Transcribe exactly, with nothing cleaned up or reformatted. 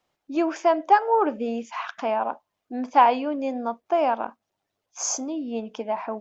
Yiwet am ta ur d iyi-teḥqir, mm teɛyunin n ṭṭir, tessen-iyi nekk d aḥewwes.